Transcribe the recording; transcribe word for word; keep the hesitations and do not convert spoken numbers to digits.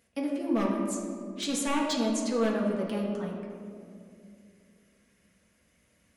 In a few moments, she saw a chance to run over the gangplank.